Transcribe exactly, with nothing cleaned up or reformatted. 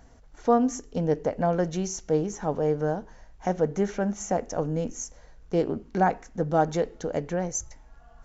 Firms in the technology space, however, have A different set of needs they would like the budget to address